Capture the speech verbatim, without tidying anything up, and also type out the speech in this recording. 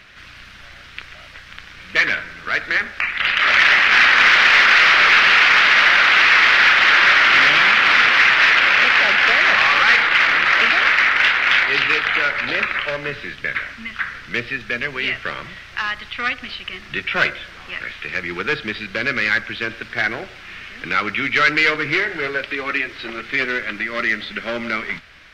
Benner, right, ma'am? Looks like Benner. All right. Is it uh, Miss or Missus Benner? Missus Missus Benner, where yes. are you from? Uh, Detroit, Michigan. Detroit. Yes. Nice to have you with us. Missus Benner, may I present the panel? And now would you join me over here? We'll let the audience in the theater and the audience at home know